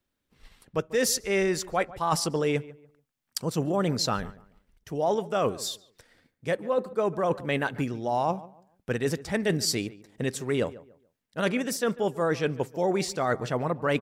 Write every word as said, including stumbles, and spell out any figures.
But this is quite possibly, well, it's a warning sign to all of those. Get woke, go broke may not be law, but it is a tendency, and it's real. And I'll give you the simple version before we start, which I want to break